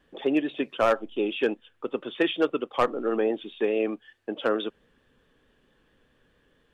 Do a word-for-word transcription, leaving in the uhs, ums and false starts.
Continue to seek clarification, but the position of the department remains the same in terms of